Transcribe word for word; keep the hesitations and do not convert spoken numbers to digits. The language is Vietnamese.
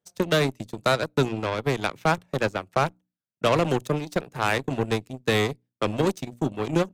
Trước đây thì chúng ta đã từng nói về lạm phát hay là giảm phát. Đó là một trong những trạng thái của một nền kinh tế và mỗi chính phủ mỗi nước